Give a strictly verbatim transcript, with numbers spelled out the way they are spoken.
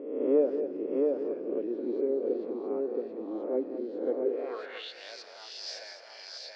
Yes, yes, what is reserved and reserved and right respected.